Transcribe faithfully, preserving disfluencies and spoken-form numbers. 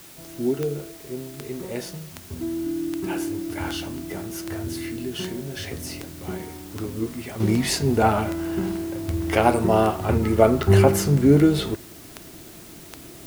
wurde in, in Essen, da sind da schon ganz, ganz viele schöne Schätzchen bei, wo du wirklich am liebsten da gerade mal an die Wand kratzen würdest.